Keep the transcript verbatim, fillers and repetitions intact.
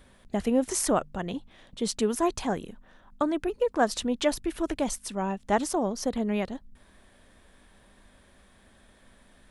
Nothing of the sort, Bunny. Just do as I tell you. Only bring your gloves to me just before the guests arrive. That is all, said Henrietta.